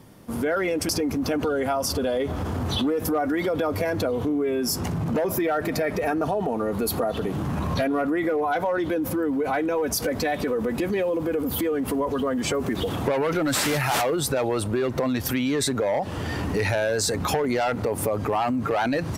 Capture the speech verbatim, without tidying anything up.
Very interesting contemporary house today with Rodrigo Del Canto, who is both the architect and the homeowner of this property. And Rodrigo, I've already been through, I know it's spectacular, but give me a little bit of a feeling for what we're going to show people. Well, we're going to see a house that was built only three years ago. It has a courtyard of uh, ground granite